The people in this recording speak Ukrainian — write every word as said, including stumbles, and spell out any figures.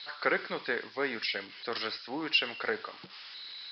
крикнути виючим, торжествуючим криком.